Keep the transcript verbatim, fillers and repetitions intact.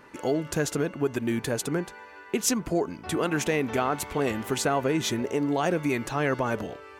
the Old Testament with the New Testament? It's important to understand God's plan for salvation in light of the entire Bible.